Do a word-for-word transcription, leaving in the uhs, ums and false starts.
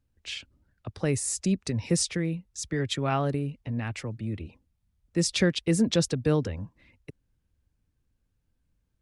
a place steeped in history, spirituality, and natural beauty. This church isn't just a building.